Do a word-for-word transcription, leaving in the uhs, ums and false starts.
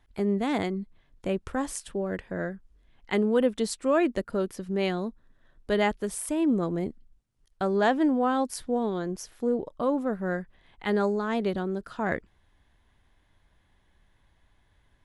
and then they pressed toward her and would have destroyed the coats of mail, but at the same moment eleven wild swans flew over her and alighted on the cart.